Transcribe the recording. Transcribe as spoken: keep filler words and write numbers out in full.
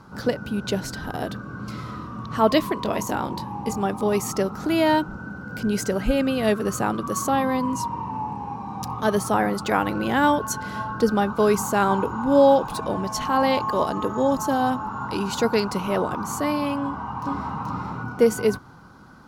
clip you just heard. How different do I sound? Is my voice still clear? Can you still hear me over the sound of the sirens? Are the sirens drowning me out? Does my voice sound warped or metallic or underwater? Are you struggling to hear what I'm saying? This is